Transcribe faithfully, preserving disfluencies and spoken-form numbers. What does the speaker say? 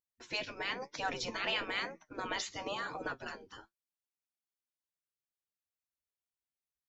Firment que originàriament només tenia una planta.